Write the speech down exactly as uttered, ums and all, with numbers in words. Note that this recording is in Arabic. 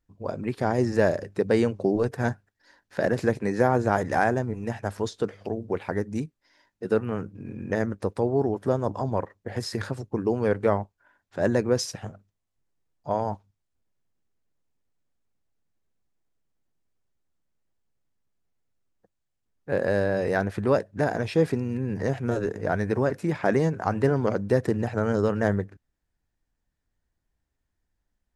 وامريكا عايزه تبين قوتها، فقالت لك نزعزع العالم ان احنا في وسط الحروب والحاجات دي قدرنا نعمل تطور وطلعنا القمر بحيث يخافوا كلهم ويرجعوا. فقال لك بس إحنا- اه. آه، يعني في الوقت ده انا شايف ان احنا يعني دلوقتي حاليا عندنا المعدات ان احنا نقدر نعمل.